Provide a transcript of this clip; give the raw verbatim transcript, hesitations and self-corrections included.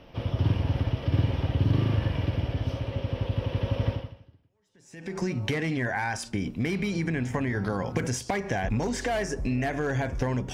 Specifically getting your ass beat, maybe even in front of your girl. But despite that, most guys never have thrown a